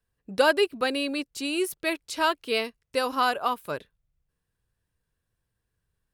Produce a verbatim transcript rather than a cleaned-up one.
دۄدٕکؠ بَنیمٕتۍ چیٖز پٮ۪ٹھ چھا کینٛہہ تہٚوہار آفر؟